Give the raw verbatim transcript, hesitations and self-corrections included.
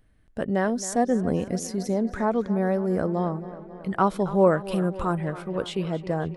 But now suddenly, as Suzanne prattled merrily along, an awful horror came upon her for what she had done.